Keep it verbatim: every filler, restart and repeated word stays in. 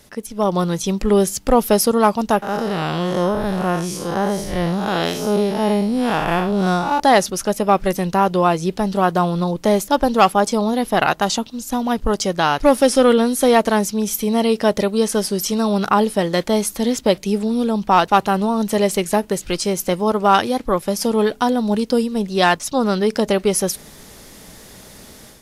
Câțiva bănuți în plus, profesorul a contactat. Da, i-a spus că se va prezenta a doua zi pentru a da un nou test sau pentru a face un referat, așa cum s-au mai procedat. Profesorul însă i-a transmis tinerei că trebuie să susțină un alt fel de test, respectiv unul în pat. Fata nu a înțeles exact despre ce este vorba, iar profesorul a lămurit-o imediat, spunându-i că trebuie să